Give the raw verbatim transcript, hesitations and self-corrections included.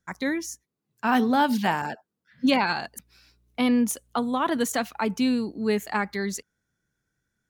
actors. I love that. Yeah. And a lot of the stuff I do with actors